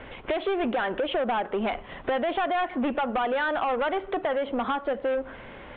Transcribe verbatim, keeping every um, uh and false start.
कृषि विज्ञान के शोधार्थी हैं। प्रदेशाध्यक्ष दीपक बालियान और वरिष्ठ प्रदेश महासचिव